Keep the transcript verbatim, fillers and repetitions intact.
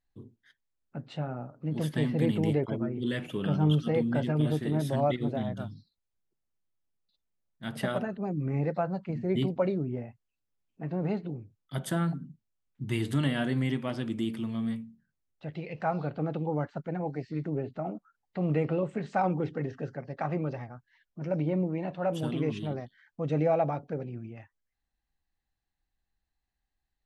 अच्छा, नहीं तुम उस टाइम पे केसरी नहीं टू देख देखो पाए, वो भाई। कोलैप्स हो रहा था कसम उसका, से तो मेरे कसम से पास तुम्हें बहुत संडे को मजा टाइम आएगा। था। अच्छा अच्छा। पता है तुम्हें, मेरे पास ना केसरी टू देख। पड़ी हुई है, मैं तुम्हें भेज दूँ? अच्छा, भेज दो ना यार, ये मेरे पास अभी देख लूंगा मैं। अच्छा ठीक है, एक काम करता हूँ, मैं तुमको व्हाट्सएप पे ना वो केसरी टू भेजता हूँ। तुम देख लो, फिर शाम को इस पे डिस्कस करते हैं, काफी मजा आएगा। मतलब ये मूवी ना थोड़ा चलो भाई। मोटिवेशनल है। वो जलियांवाला बाग पे बनी हुई है।